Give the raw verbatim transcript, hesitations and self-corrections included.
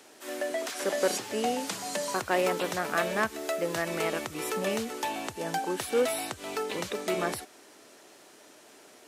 seperti pakaian renang anak dengan merek Disney yang khusus untuk dimasuk